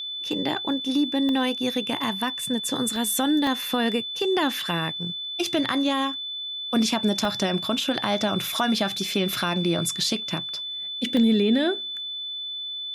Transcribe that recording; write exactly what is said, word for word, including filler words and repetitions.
Kinder und liebe neugierige Erwachsene zu unserer Sonderfolge Kinderfragen. Ich bin Anja und ich habe eine Tochter im Grundschulalter und freue mich auf die vielen Fragen, die ihr uns geschickt habt. Ich bin Helene